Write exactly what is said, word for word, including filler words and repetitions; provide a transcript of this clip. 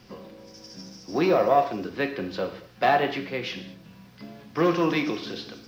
We are often the victims of bad education, brutal legal system,